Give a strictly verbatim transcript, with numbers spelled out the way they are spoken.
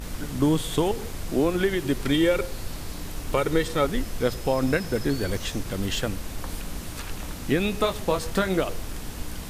do so only with the prior permission of the respondent, that is Election Commission. ఇంత స్పష్టంగా